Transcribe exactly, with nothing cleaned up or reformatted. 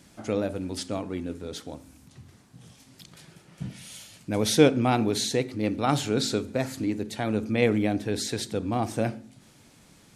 Chapter eleven, we'll start reading at verse one. Now a certain man was sick, named Lazarus, of Bethany, the town of Mary and her sister Martha.